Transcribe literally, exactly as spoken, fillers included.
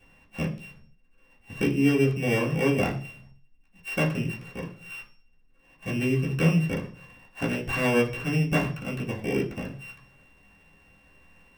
If a year was more or less, seconds took, and they even done so, having power of turning back unto the holy place.